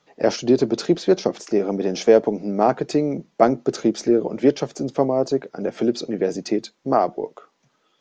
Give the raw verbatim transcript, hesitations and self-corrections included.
Er studierte Betriebswirtschaftslehre mit den Schwerpunkten Marketing, Bankbetriebslehre und Wirtschaftsinformatik an der Philipps-Universität Marburg.